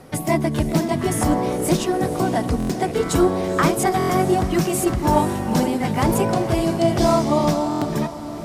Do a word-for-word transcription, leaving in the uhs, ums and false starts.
Strada che porta più a sud, se c'è una coda tu buttati giù, alza la radio più che si può, muori ragazzi con te io verrò.